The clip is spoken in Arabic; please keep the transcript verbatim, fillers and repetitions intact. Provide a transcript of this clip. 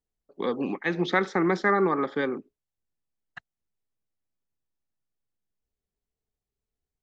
عايز مسلسل مثلا ولا فيلم؟